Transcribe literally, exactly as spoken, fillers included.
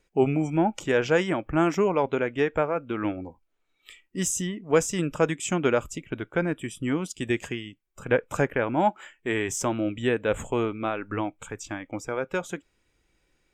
au mouvement qui a jailli en plein jour lors de la Gay Parade de Londres. Ici, voici une traduction de l'article de Conatus News qui décrit très, très clairement, et sans mon biais d'affreux mâles blancs chrétiens et conservateurs, ce